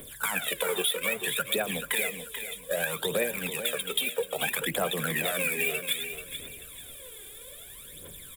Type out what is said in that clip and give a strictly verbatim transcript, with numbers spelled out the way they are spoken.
anzi paradossalmente sappiamo che eh, governi di un certo tipo, come è capitato negli anni